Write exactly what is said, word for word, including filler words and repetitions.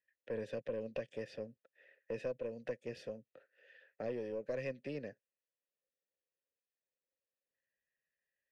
Pero esas preguntas, ¿qué son? Esas preguntas, ¿qué son? Ah, yo digo que Argentina.